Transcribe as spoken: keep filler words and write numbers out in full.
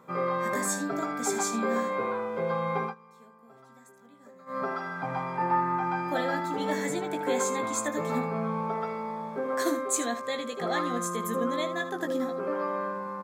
私にとって写真は記憶を引き出すトリガーなの。これは君が初めて悔し泣きした時の、こっちは二人で川に落ちてずぶ濡れになった時の